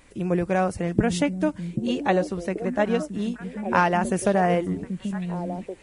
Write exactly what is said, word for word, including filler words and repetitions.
involucrados en el proyecto y a los subsecretarios y a la asesora del